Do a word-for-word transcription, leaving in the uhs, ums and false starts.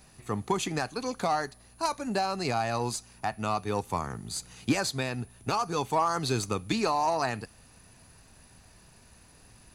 from pushing that little cart up and down the aisles at Nob Hill Farms. Yes, men, Nob Hill Farms is the be-all and